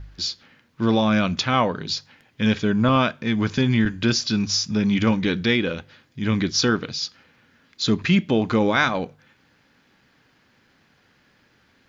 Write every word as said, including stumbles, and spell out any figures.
rely on towers, and if they're not within your distance, then you don't get data, you don't get service. So people go out